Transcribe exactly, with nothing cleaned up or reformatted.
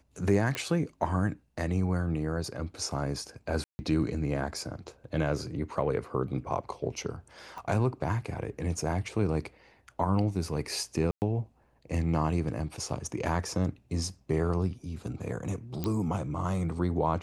they actually aren't anywhere near as emphasized as we do in the accent, and as you probably have heard in pop culture. I look back at it, and it's actually like Arnold is like still and not even emphasized. The accent is barely even there, and it blew my mind rewatching